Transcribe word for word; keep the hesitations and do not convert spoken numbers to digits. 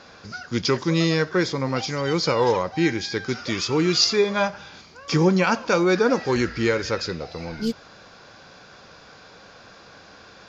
愚直にやっぱりその街の良さをアピールしていくっていうそういう姿勢が基本にあった上でのこういう ピーアール 作戦だと思うんです。